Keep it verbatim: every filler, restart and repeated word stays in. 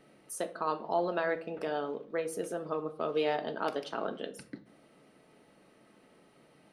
sitcom All American Girl: Racism, Homophobia, and Other Challenges.